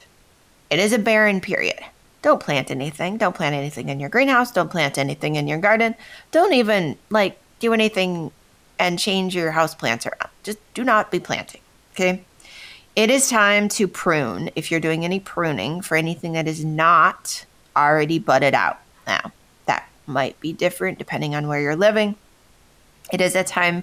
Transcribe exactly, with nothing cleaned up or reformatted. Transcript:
It is a barren period. Don't plant anything. Don't plant anything in your greenhouse. Don't plant anything in your garden. Don't even like do anything and change your house plants around. Just do not be planting, okay? It is time to prune if you're doing any pruning for anything that is not already budded out. Now, that might be different depending on where you're living. It is a time